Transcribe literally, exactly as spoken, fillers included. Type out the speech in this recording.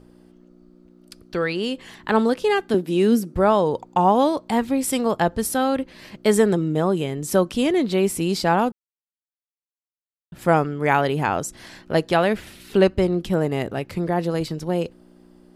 three, and I'm looking at the views, bro. All every single episode is in the millions. So Kian and J C, shout out from Reality House. Like, y'all are flipping killing it. Like, congratulations. Wait,